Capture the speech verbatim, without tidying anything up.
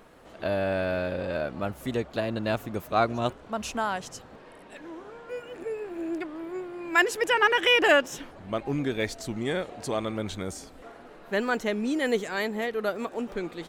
äh, man viele kleine nervige Fragen macht. Man schnarcht. Man nicht miteinander redet. Man ungerecht zu mir, zu anderen Menschen ist. Wenn man Termine nicht einhält oder immer unpünktlich